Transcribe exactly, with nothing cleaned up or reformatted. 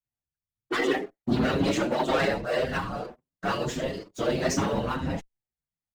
但是你们没选工作也会，然后办公室做一个项目吗？还是